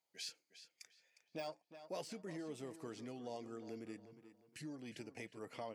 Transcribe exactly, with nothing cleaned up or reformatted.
Now, while superheroes are, of course, no longer limited purely to the paper or comic